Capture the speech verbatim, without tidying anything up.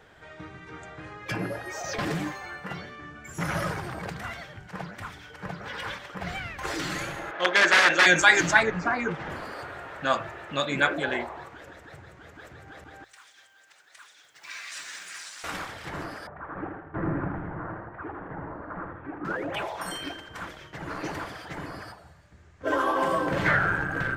Okay, Zion, Zion, Zion, Zion, Zion. No, not enough healing.